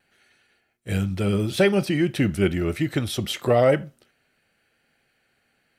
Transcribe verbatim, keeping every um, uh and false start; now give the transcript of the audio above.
And uh, same with the YouTube video. If you can subscribe